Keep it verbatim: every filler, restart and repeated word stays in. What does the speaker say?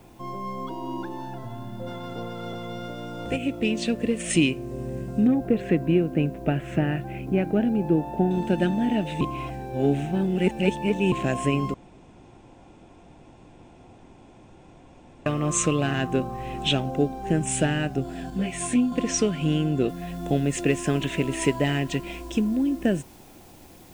De repente eu cresci. Mal percebi o tempo passar e agora me dou conta da maravilha. Houve um ali fazendo ao nosso lado, já um pouco cansado, mas sempre sorrindo, com uma expressão de felicidade que muitas